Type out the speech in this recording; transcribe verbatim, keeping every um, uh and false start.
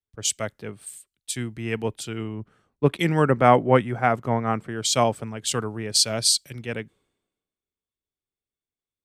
perspective to be able to look inward about what you have going on for yourself and like sort of reassess and get a